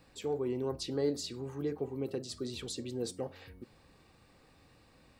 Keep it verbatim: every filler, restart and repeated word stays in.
Envoyez-nous un petit mail si vous voulez qu'on vous mette à disposition ces business plans.